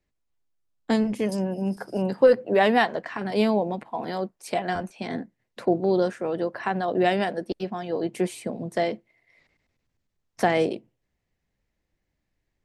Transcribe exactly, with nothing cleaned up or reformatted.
嗯，就你你会远远的看到，因为我们朋友前两天徒步的时候就看到远远的地方有一只熊在在